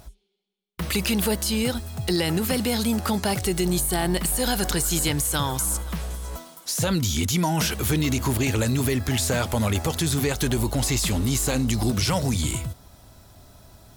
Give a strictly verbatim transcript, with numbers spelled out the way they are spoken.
Plus qu'une voiture, la nouvelle berline compacte de Nissan sera votre sixième sens. Samedi et dimanche, venez découvrir la nouvelle Pulsar pendant les portes ouvertes de vos concessions Nissan du groupe Jean Rouillet.